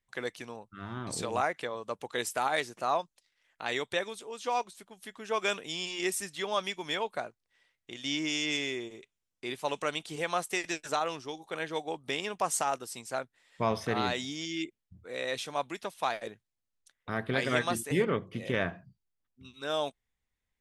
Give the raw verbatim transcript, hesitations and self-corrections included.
aqui no, Ah, no ô, celular, que é o da PokerStars e tal. Aí eu pego os, os jogos, fico, fico jogando. E esses dias um amigo meu, cara, ele ele falou pra mim que remasterizaram um jogo que ele jogou bem no passado, assim, sabe? qual seria? Aí é, chama Breath of Fire. Ah, aquele é Aí aquela de remaster... tiro? O que que é? Não,